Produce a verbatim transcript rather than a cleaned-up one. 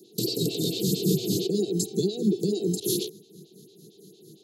Bombs, bombs, bombs.